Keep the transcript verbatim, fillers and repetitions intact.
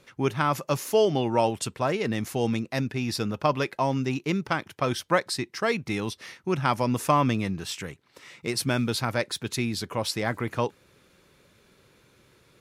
would have a formal role to play in informing M Ps and the public on the impact post-Brexit trade deals would have on the farming industry. Its members have expertise across the agriculture